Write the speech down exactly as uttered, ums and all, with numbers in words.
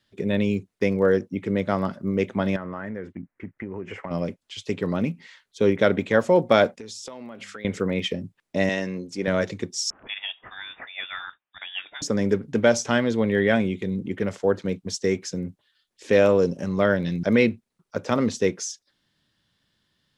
in anything where you can make online, make money online, there's people who just want to like just take your money. So you got to be careful, but there's so much free information. And, you know, I think it's something, the, the best time is when you're young. You can, you can afford to make mistakes and fail and, and learn. And I made a ton of mistakes